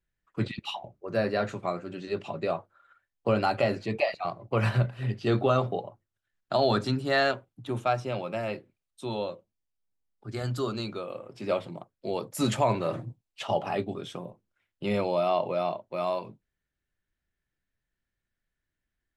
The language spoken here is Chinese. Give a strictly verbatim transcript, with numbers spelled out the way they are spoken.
会直接跑。我在家厨房的时候就直接跑掉，或者拿盖子直接盖上，或者直接关火。然后我今天就发现我在做，我今天做那个这叫什么？我自创的炒排骨的时候，因为我要我要我要